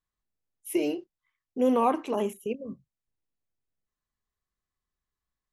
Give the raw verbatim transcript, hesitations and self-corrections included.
Sim, no norte, lá em cima.